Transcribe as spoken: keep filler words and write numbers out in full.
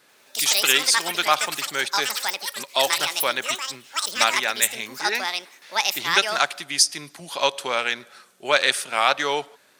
Gesprächsrunde machen und ich möchte auch nach vorne bitten Marianne Hengel, Behindertenaktivistin, Buchautorin, O R F Radio,